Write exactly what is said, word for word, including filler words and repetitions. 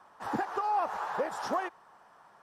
Picked off. It's Trey.